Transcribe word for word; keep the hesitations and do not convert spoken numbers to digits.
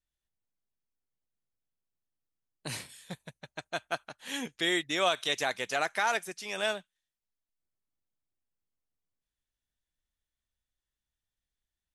Perdeu a Cat. A Cat era a cara que você tinha, né?